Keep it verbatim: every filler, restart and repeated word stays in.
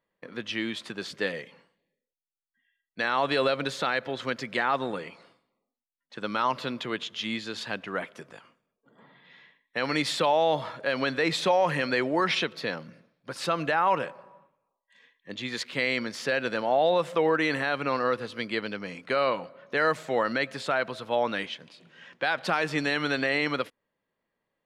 the Jews to this day. Now the eleven disciples went to Galilee, to the mountain to which Jesus had directed them. And when he saw, and when they saw him, they worshipped him, but some doubted. And Jesus came and said to them, all authority in heaven and on earth has been given to me. Go, therefore, and make disciples of all nations, baptizing them in the name of the